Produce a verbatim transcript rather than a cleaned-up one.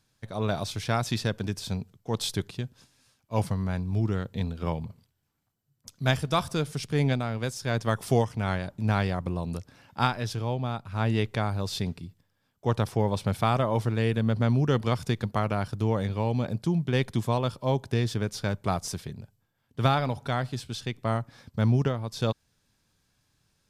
ik allerlei associaties heb. En dit is een kort stukje over mijn moeder in Rome. Mijn gedachten verspringen naar een wedstrijd waar ik vorig najaar, najaar belandde. A S Roma, H J K Helsinki. Kort daarvoor was mijn vader overleden. Met mijn moeder bracht ik een paar dagen door in Rome. En toen bleek toevallig ook deze wedstrijd plaats te vinden. Er waren nog kaartjes beschikbaar. Mijn moeder had zelf...